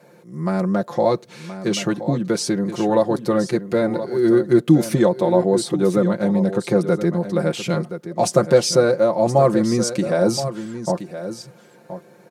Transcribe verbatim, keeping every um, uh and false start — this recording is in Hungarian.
már meghalt, már és meghalt, hogy úgy beszélünk róla, hogy tulajdonképpen róla, ő, ő túl fiatal ahhoz, hogy az Eminek a kezdetén ott lehessen. Aztán persze a Marvin Minskyhez,